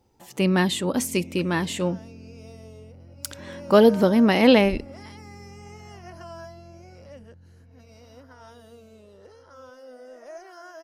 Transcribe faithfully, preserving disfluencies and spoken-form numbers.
עשיתי משהו, עשיתי משהו. כל הדברים האלה